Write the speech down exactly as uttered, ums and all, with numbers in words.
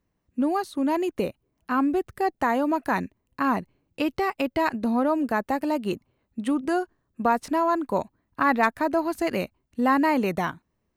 ᱱᱚᱣᱟ ᱥᱩᱱᱟᱹᱱᱤᱛᱮ ᱟᱢᱵᱮᱫᱽᱠᱚᱨ ᱛᱟᱭᱚᱢ ᱟᱠᱟᱱ ᱟᱨ ᱮᱴᱟᱜ ᱮᱴᱟᱜ ᱫᱷᱚᱨᱚᱢ ᱜᱟᱸᱛᱟᱠ ᱞᱟᱹᱜᱤᱫ ᱡᱩᱫᱟᱹ ᱵᱟᱪᱷᱱᱟᱣᱟᱱ ᱠᱚ ᱟᱨ ᱨᱟᱠᱷᱟᱫᱚᱦᱚ ᱥᱮᱪ ᱮ ᱞᱟᱹᱱᱟᱹᱭ ᱞᱮᱫᱟ ᱾